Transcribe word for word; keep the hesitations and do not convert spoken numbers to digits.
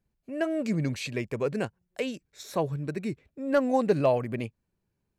ꯅꯪꯒꯤ ꯃꯤꯅꯨꯡꯁꯤ ꯂꯩꯇꯕ ꯑꯗꯨꯅ ꯑꯩ ꯁꯥꯎꯍꯟꯕꯗꯒꯤ ꯅꯉꯣꯟꯗ ꯂꯥꯎꯔꯤꯕꯅꯤ꯫